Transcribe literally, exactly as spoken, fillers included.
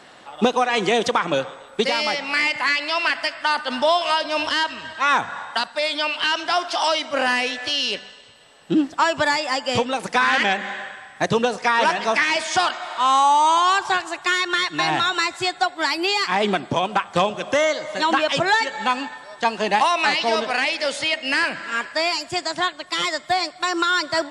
mưa con anh dễ cho bà mở vì cha mày mai thằng nhóm mà tức đo tầm bố ơi nhóm âm à đập pe nhóm âm đâu trôi bray tiệt ôi bray ai kì thùng lắc sky mẹ ai thùng lắc sky mẹ con sky sốt ồ lắc sky mai bên máu mai xia tục lại nè anh mình phom đặt thùng cái tê nhóm biệt phơi năng chẳng khơi đấy ô mày cho bray tao xịt năng à tê anh xịt tao lắc sky tao tê bên máu anh tao